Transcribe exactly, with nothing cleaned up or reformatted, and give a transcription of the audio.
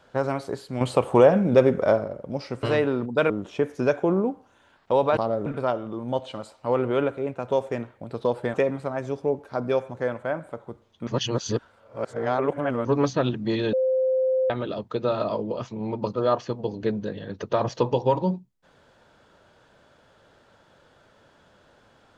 كذا مثلا اسمه مستر فلان، ده بيبقى مشرف زي امم. المدرب الشيفت ده كله. هو بقى على ال- بتاع الماتش مثلا، هو اللي بيقول لك ايه، انت هتقف هنا وانت هتقف هنا، تلاقي مثلا عايز يخرج حد يقف مكانه، فاهم؟ فكنت ماشي بس يعلوك منه. المفروض مثلا اللي بيعمل او كده او واقف في المطبخ ده بيعرف يطبخ جدا، يعني انت بتعرف تطبخ برضه؟